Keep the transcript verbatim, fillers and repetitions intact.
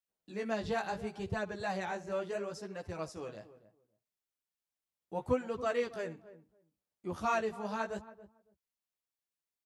لما جاء في كتاب الله عز وجل وسنة رسوله، وكل طريق يخالف هذا